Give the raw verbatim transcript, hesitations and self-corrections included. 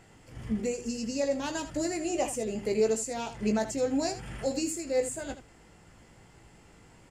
de, y vía alemana pueden ir hacia el interior, o sea, Limmatsch-Aulnoye, o viceversa, la